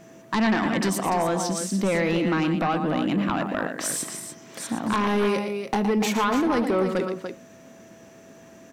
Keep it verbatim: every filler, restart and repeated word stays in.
I don't know, it just all is just very mind-boggling in how it works. So I have been trying to like go with like